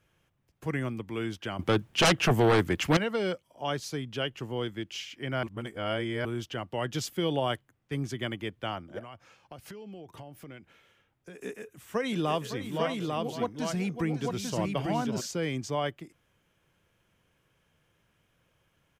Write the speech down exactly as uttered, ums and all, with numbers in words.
putting on the Blues jumper, Jake Trbojevic. Whenever I see Jake Trbojevic in a, a Blues jumper, I just feel like things are going to get done. Yeah. And I, I feel more confident. Uh, Freddie loves Freddie him. Freddie loves him. What does he bring to the side? Behind the scenes, like...